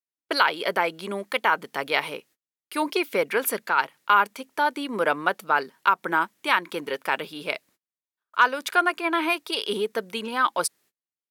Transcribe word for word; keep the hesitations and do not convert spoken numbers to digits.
ਭਲਾਈ ਅਦਾਇਗੀ ਨੂੰ ਘਟਾ ਦਿੱਤਾ ਗਿਆ ਹੈ ਕਿਉਂਕਿ ਫੈਡਰਲ ਸਰਕਾਰ ਆਰਥਿਕਤਾ ਦੀ ਮੁਰੰਮਤ ਵੱਲ ਆਪਣਾ ਧਿਆਨ ਕੇਂਦਰਿਤ ਕਰ ਰਹੀ ਹੈ। ਆਲੋਚਕਾਂ ਦਾ ਕਹਿਣਾ ਹੈ ਕਿ ਇਹ ਤਬਦੀਲੀਆਂ